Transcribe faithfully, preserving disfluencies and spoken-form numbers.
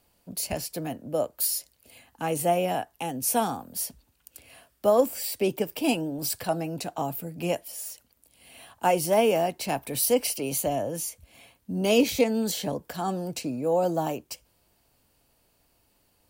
Testament books, Isaiah and Psalms. Both speak of kings coming to offer gifts. Isaiah chapter sixty says, "Nations shall come to your light."